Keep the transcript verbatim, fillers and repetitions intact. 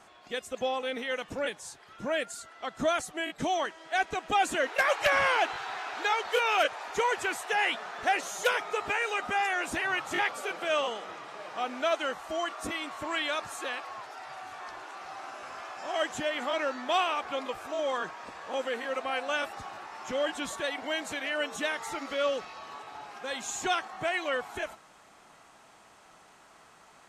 Gets the ball in here to Prince. Prince across midcourt at the buzzer. No good! No good! Georgia State has shocked the Baylor Bears here in Jacksonville. Another fourteen three upset. R J Hunter mobbed on the floor over here to my left. Georgia State wins it here in Jacksonville. They shocked Baylor fifty.